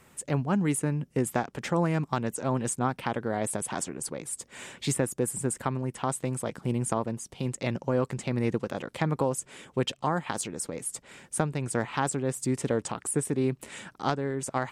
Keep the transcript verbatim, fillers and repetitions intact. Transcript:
And one reason is that petroleum on its own is not categorized as hazardous waste. She says businesses commonly toss things like cleaning solvents, paint, and oil contaminated with other chemicals, which are hazardous waste. Some things are hazardous due to their toxicity. Others are